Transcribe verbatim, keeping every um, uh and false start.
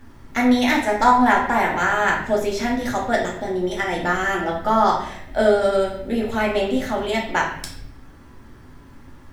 อันนี้อาจจะต้องแล้วแต่ว่า position ที่เขาเปิดรับตอนนี้มีอะไรบ้างแล้วก็เอ่อ requirement ที่เขาเรียกแบบ